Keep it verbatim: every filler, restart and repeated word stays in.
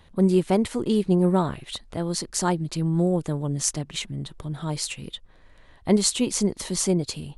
When the eventful evening arrived, there was excitement in more than one establishment upon High Street, and the streets in its vicinity,